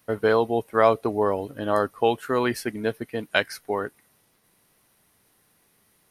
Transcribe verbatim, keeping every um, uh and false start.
are available throughout the world and are a culturally significant export.